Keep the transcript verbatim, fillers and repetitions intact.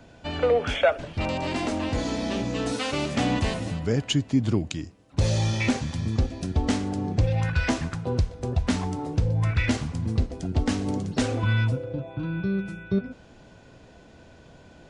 Slušam. Večiti drugi.